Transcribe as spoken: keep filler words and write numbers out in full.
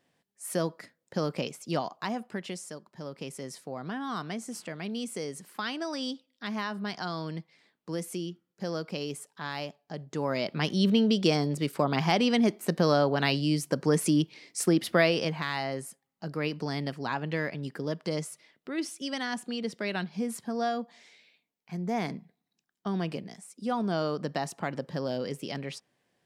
silk pillowcase. Y'all, I have purchased silk pillowcases for my mom, my sister, my nieces. Finally, I have my own Blissy pillowcase. I adore it. My evening begins before my head even hits the pillow when I use the Blissy sleep spray. It has a great blend of lavender and eucalyptus. Bruce even asked me to spray it on his pillow. And then, oh my goodness, y'all know the best part of the pillow is the under